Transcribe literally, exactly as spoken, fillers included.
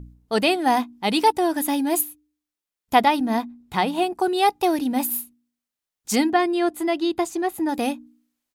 お電話ありがとうございます。ただいま大変混み合っております。順番におつなぎいたしますので、